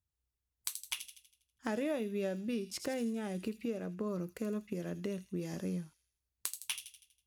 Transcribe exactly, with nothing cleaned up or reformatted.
Aryo i wi abic ka inyayo ki pyera aboro kelo pyera adek wiye aryo.